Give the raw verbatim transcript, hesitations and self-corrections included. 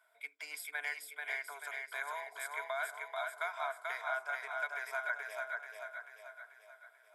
कि तीस minute minute हो सकते हो, उसके बाद के बाद का हाफ डे आधा दिन का पैसा कट जाएगा।